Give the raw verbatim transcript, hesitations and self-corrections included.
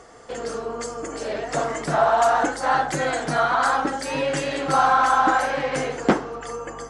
संसार सतनाम श्री वाहे।